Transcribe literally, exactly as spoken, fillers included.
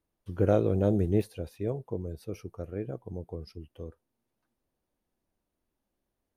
Grado en Administración, comenzó su carrera como consultor.